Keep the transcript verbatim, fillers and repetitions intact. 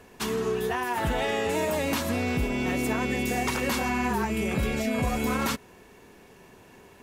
You like crazy. As time is passing by, I can't get you off my